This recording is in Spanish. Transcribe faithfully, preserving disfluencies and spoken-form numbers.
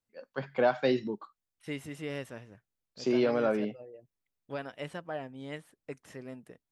pues crea Facebook. Sí, sí, sí, es esa, es esa. Sí, yo me la vi. Bueno, esa para mí es excelente.